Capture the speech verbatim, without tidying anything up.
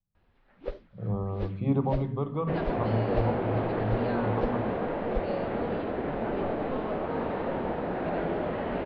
آه في ريبابليك برجر، حد يبدأ ريبابليك برجر اللي هي لحمة.